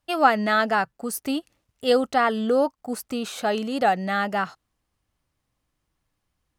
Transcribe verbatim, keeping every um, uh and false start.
वा नागा कुस्ती एउटा लोक कुस्ती शैली र नागा